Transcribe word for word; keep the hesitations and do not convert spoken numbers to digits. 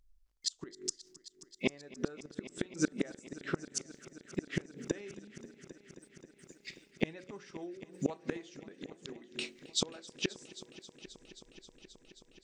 script. And it does a few things, it gets the current day, and it will show what day should be of the week. So let's just